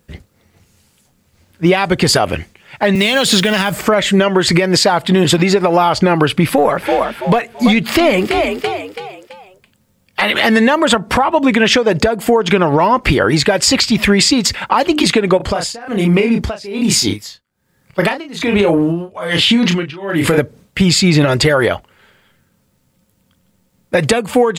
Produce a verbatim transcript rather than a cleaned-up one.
the Abacus oven. And Nanos is going to have fresh numbers again this afternoon. So these are the last numbers before. Four, four, but four, you'd think, ding, ding, ding, ding. And, and the numbers are probably going to show that Doug Ford's going to romp here. He's got sixty-three seats. I think he's going to go plus seventy, maybe plus eighty seats. Like, I think there's going to be a, a huge majority for the P Cs in Ontario. That Doug Ford's